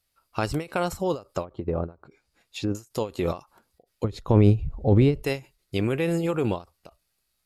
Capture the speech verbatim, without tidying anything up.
初めからそうだったわけではなく、手術当時は落ち込み、怯えて眠れぬ夜もあった。